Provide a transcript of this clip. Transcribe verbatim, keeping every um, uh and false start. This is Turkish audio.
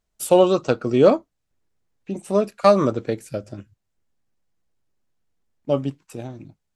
Solo'da takılıyor. Pink Floyd kalmadı pek zaten. O bitti yani.